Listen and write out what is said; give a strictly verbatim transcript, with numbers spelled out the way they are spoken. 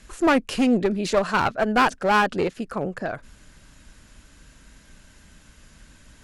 Half my kingdom he shall have, and that gladly if he conquer.